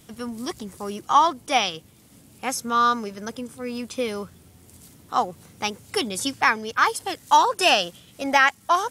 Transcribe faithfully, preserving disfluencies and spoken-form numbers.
I've been looking for you all day. Yes, Mom, we've been looking for you too. Oh, thank goodness you found me. I spent all day in that office.